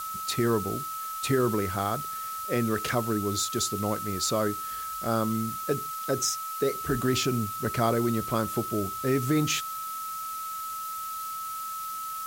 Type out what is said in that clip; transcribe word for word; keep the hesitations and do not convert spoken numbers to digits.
terrible, terribly hard, and recovery was just a nightmare. So um, it, it's that progression, Ricardo, when you're playing football. Eventually,